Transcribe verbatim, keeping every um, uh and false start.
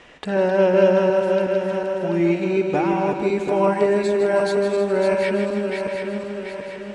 Death, we bow before his resurrection.